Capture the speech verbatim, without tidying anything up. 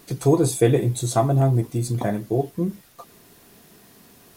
Die Todesfälle im Zusammenhang mit diesen kleinen Booten